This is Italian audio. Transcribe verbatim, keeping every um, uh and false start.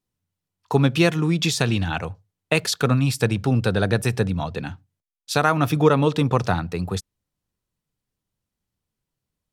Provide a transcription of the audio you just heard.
Come Pierluigi Salinaro, ex cronista di punta della Gazzetta di Modena. Sarà una figura molto importante in questo